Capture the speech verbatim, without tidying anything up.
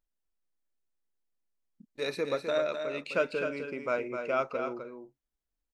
जैसे बता, परीक्षा चल रही थी भाई, क्या करूँ।